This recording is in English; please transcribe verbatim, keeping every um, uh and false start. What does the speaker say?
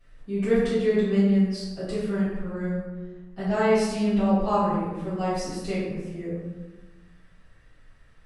You drifted your dominions, a different Peru, and I esteemed all poverty, for life's estate with you.